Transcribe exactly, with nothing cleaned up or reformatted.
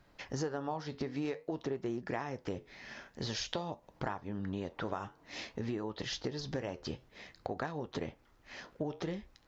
за да можете вие утре да играете. Защо правим ние това? Вие утре ще разберете. Кога утре? Утре,